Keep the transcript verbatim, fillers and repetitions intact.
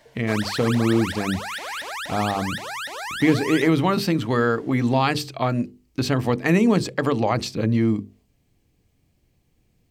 and so moved. And um, because it, it was one of those things where we launched on December fourth, and anyone's ever launched a new